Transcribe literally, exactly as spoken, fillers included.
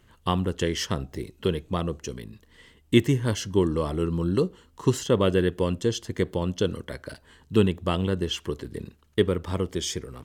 আমরা চাই শান্তি। দৈনিক মানব জমিন। ইতিহাস গড়ল আলুর মূল্য খুচরা বাজারে পঞ্চাশ থেকে পঞ্চান্ন টাকা। দৈনিক বাংলাদেশ প্রতিদিন। এবার ভারতের শিরোনাম।